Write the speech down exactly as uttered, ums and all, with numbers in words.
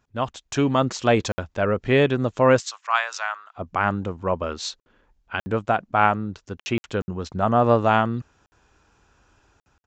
Not two months later there appeared in the forests of Ryazan a band of robbers, and of that band the chieftain was none other than